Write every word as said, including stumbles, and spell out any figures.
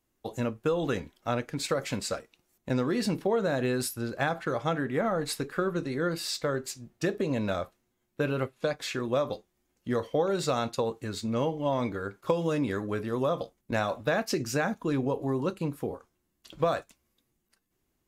in a building on a construction site. And the reason for that is that after one hundred yards, the curve of the earth starts dipping enough that it affects your level. Your horizontal is no longer collinear with your level. Now, that's exactly what we're looking for. But